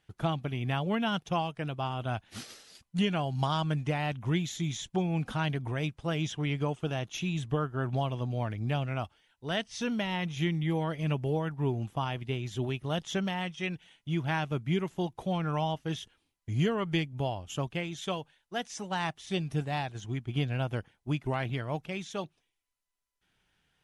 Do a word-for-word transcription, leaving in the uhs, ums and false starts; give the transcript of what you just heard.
company. Now, we're not talking about a, you know, mom and dad greasy spoon kind of great place where you go for that cheeseburger at one in the morning. No, no, no. Let's imagine you're in a boardroom five days a week. Let's imagine you have a beautiful corner office. You're a big boss, okay? So let's lapse into that as we begin another week right here, okay? So